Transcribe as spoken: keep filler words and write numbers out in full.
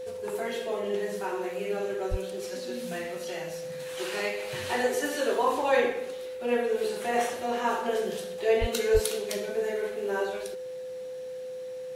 The firstborn in his family, he had other brothers and sisters, the Bible says. Okay? And it says that at one point, whenever there was a festival happening down in Jerusalem, remember they were from Nazareth,